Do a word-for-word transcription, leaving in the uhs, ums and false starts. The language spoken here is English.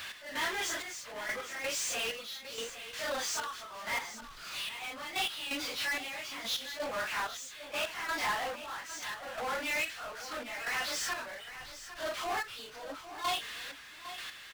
The members of this board were very sage, deep, philosophical men, and when they came to turn their attention to the workhouse, they found out at once what ordinary folks would never have discovered. The poor people, like